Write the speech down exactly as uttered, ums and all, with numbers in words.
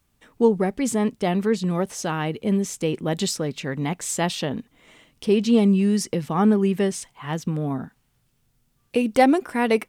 will represent Denver's North Side in the state legislature next session. K G N U's Yvonne Olivas has more. A Democratic